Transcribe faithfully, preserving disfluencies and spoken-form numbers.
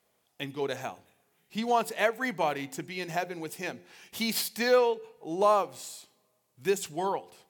and go to hell. He wants everybody to be in heaven with him. He still loves this world.